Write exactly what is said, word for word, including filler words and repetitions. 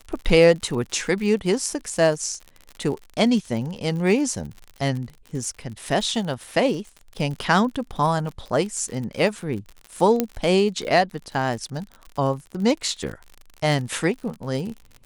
prepared to attribute his success to anything in reason, and his confession of faith can count upon a place in every full-page advertisement of the mixture, and frequently